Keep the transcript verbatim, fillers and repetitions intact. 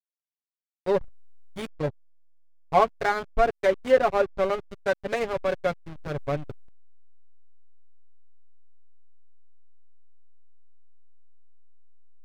तो ठीक है, हम ट्रांसफर कहिए रहल छलहुँ कि तखने हमर कंप्यूटर बंद।